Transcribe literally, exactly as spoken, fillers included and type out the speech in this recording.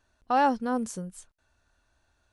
Oh, nonsense.